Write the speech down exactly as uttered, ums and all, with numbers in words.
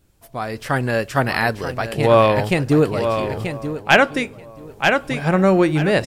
by trying to trying to ad lib. I can't. Whoa. I can't do it like Whoa. you. I can't do it. Like I don't think. I don't think. I don't know what you missed.